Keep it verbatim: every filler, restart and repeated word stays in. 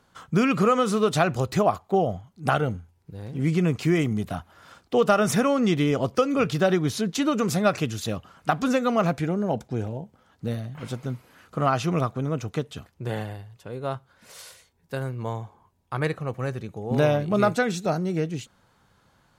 늘 그러면서도 잘 버텨왔고 나름 네. 위기는 기회입니다. 또 다른 새로운 일이 어떤 걸 기다리고 있을지도 좀 생각해 주세요. 나쁜 생각만 할 필요는 없고요. 네, 어쨌든 그런 아쉬움을 갖고 있는 건 좋겠죠. 네, 저희가 일단은 뭐 아메리카노 보내드리고 네, 뭐 남창희 씨도 한 얘기 해주시죠.